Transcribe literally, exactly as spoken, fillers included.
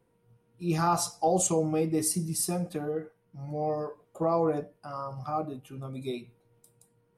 It has also made the city centre more crowded and harder to navigate.